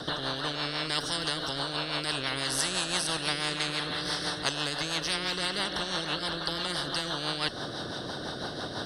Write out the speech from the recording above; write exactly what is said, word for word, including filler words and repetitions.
خلقهن العزيز العليم الذي جعل لكم الأرض مهدا